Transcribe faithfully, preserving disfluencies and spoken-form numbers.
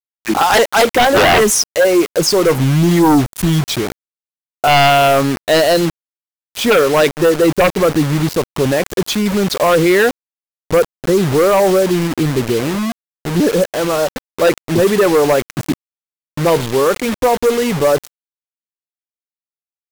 I, I kind of yeah. miss a, a sort of new feature. Um, and, and sure, like they, they talked about the Ubisoft Connect achievements are here, but they were already in the game. Am I, like maybe they were like not working properly, but